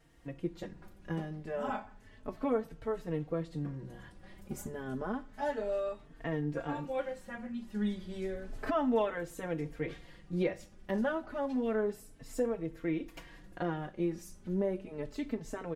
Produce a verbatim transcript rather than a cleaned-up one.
in a kitchen, and uh, ah. of course the person in question uh, is Nama. Hello. And um, Calm Water seventy-three here. Calm Water seventy-three. Yes. And now Calm Water seventy-three uh, is making a chicken sandwich.